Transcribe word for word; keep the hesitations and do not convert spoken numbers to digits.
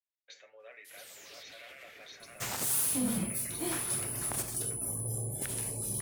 Aquesta modalitat passarà a la fase de